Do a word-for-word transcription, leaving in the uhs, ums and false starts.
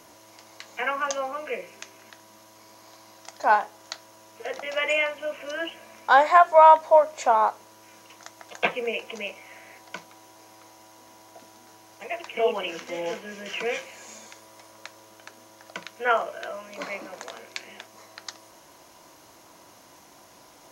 I don't have no hunger. Okay. Does anybody have some food? I have raw pork chop. Give me it, give me it. I gotta kill one of these. This is a trick. No, I only bring up one.